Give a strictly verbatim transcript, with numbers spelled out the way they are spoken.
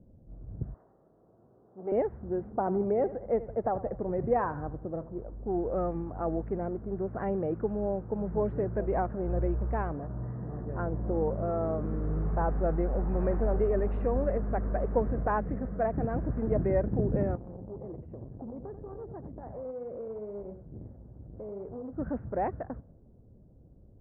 Mes, dus para mim mes, estava para me viajar, sobre que um, a Wokinamit in dus aan mij como como voorzitter de Algemene Rekenkamer. En toen um, dat op het moment van de electie is dat de consultatiegesprekken dan kunnen je weer ku electie. Como pessoa dat dat is een gesprek.